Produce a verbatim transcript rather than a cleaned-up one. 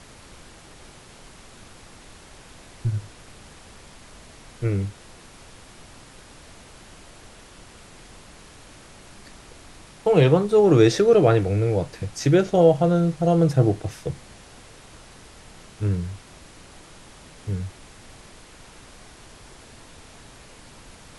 음. 형 일반적으로 외식으로 많이 먹는 것 같아. 집에서 하는 사람은 잘 못 봤어. 음. 음.